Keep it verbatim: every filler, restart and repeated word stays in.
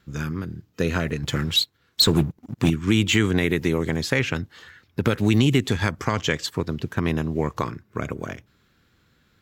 them, and they hired interns. So we we rejuvenated the organization, but we needed to have projects for them to come in and work on right away.